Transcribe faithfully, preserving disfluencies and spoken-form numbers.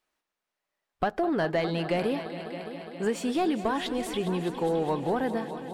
Потом на дальней горе засияли башни средневекового города,